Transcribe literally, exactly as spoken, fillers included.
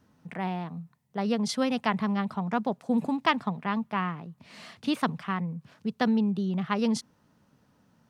แรงและยังช่วยในการทำงานของระบบภูมิคุ้มกันของร่างกายที่สำคัญวิตามินดีนะคะยัง